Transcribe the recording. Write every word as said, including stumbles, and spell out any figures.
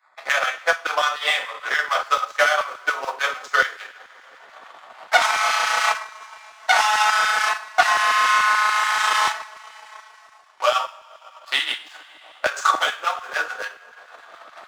and I kept them on the ambulance. Here's my son Skylar to do a little demonstration. Well, geez, that's quite something, isn't it?